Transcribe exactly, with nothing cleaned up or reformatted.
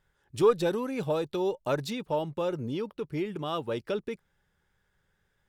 જો જરૂરી હોય તો, અરજી ફોર્મ પર નિયુક્ત ફિલ્ડમાં વૈકલ્પિક